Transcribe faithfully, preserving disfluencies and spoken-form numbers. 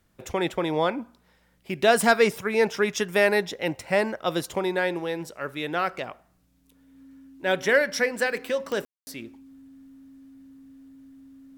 twenty twenty-one. He does have a three-inch reach advantage, and ten of his twenty-nine wins are via knockout. Now, Jared trains out of Kill Cliff F C.